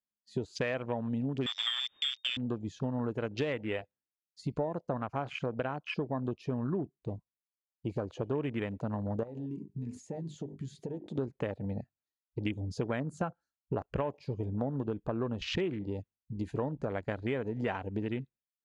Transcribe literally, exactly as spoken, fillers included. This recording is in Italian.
si osserva un minuto di quando vi sono le tragedie, si porta una fascia al braccio quando c'è un lutto. I calciatori diventano modelli nel senso più stretto del termine e di conseguenza l'approccio che il mondo del pallone sceglie di fronte alla carriera degli arbitri